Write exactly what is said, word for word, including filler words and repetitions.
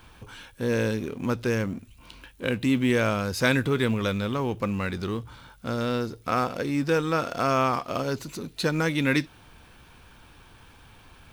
ಮತ್ತು T ಬಿಯ ಸ್ಯಾನಿಟೋರಿಯಂಗಳನ್ನೆಲ್ಲ open ಮಾಡಿದರು. ಇದೆಲ್ಲ ಚೆನ್ನಾಗಿ ನಡೀ